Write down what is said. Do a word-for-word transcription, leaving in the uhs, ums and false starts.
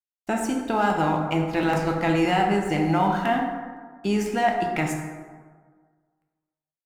Está situado entre las localidades de Noja, Isla y Castillo.